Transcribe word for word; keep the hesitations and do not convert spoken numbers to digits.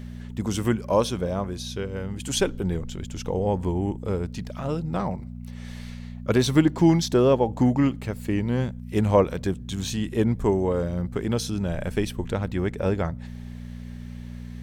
Det kunne selvfølgelig også være, hvis, øh, hvis du selv bliver nævnt, så hvis du skal overvåge øh, dit eget navn. Og det er selvfølgelig kun steder, hvor Google kan finde indhold, at det, det vil sige inde på, øh, på indersiden af, af Facebook, der har de jo ikke adgang.